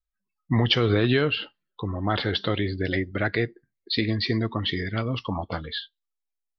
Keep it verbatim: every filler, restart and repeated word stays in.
Muchos de ellos, como Mars Stories de Late Bracket, siguen siendo considerados como tales.